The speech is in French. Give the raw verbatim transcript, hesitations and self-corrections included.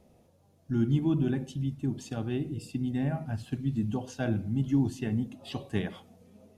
Le niveau de l'activité observé est similaire à celui des dorsales médio-océaniques sur Terre.